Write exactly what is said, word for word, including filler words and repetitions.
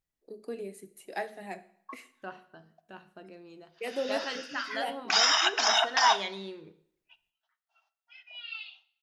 وكل يا ستي وألف هنا. تحفة تحفة جميلة. بجد مش والله عارفة لسه عاملة حلوة. لهم برضه، بس انا يعني